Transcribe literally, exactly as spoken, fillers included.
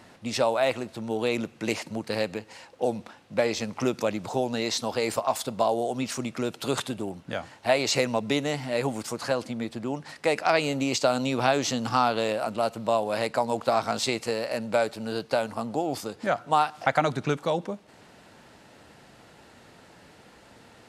Die zou eigenlijk de morele plicht moeten hebben om bij zijn club waar hij begonnen is nog even af te bouwen om iets voor die club terug te doen. Ja. Hij is helemaal binnen, hij hoeft het voor het geld niet meer te doen. Kijk, Arjen die is daar een nieuw huis in Haren aan het laten bouwen. Hij kan ook daar gaan zitten en buiten de tuin gaan golfen. Ja. Maar hij kan ook de club kopen.